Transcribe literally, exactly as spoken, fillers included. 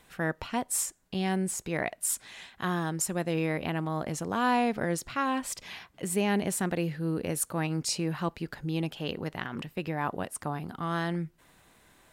for pets and spirits. Um, so whether your animal is alive or is passed, Zan is somebody who is going to help you communicate with them to figure out what's going on.